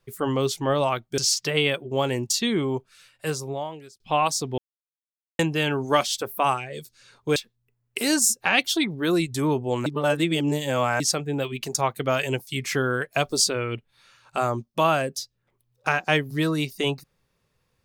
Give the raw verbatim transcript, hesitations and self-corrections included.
for most Murloc to stay at one and two as long as possible and then rush to five, which is actually really doable. It's something that we can talk about in a future episode. Um, but I, I really think